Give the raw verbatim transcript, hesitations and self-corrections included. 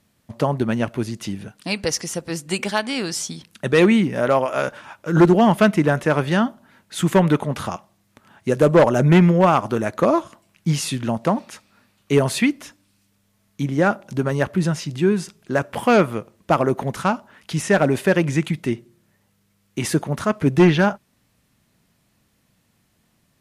de manière positive. Oui, parce que ça peut se dégrader aussi. Eh bien oui, alors euh, le droit, en fait, il intervient sous forme de contrat. Il y a d'abord la mémoire de l'accord, issue de l'entente, et ensuite, il y a, de manière plus insidieuse, la preuve par le contrat qui sert à le faire exécuter. Et ce contrat peut déjà